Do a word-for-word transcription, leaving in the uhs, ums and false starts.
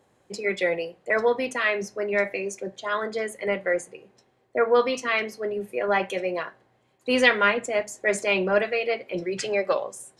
into your journey. There will be times when you are faced with challenges and adversity. There will be times when you feel like giving up. These are my tips for staying motivated and reaching your goals.